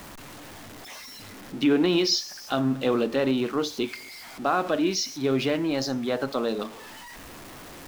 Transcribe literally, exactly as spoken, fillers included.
Dionís, amb Euleteri i Rústic, va a París i Eugeni és enviat a Toledo.